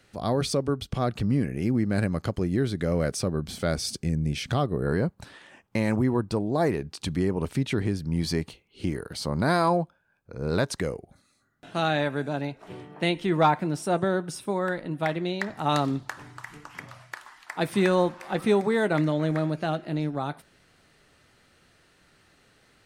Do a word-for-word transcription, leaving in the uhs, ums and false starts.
our Suburbs Pod community. We met him a couple of years ago at Suburbs Fest in the Chicago area, and we were delighted to be able to feature his music here. So now, let's go. Hi, everybody. Thank you, Rockin' the Suburbs, for inviting me. Um, I feel I feel weird. I'm the only one without any rock.